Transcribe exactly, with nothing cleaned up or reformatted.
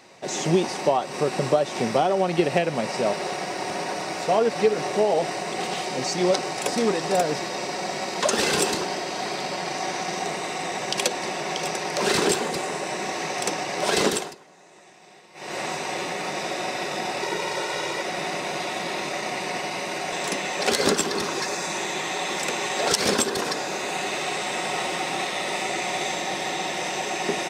a sweet spot for combustion, but I don't want to get ahead of myself. So I'll just give it a pull and see what see what it does.